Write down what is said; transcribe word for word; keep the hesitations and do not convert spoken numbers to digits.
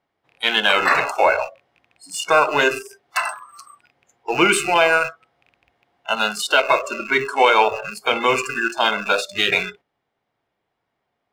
in and out of the coil. So start with the loose wire, and then step up to the big coil and spend most of your time investigating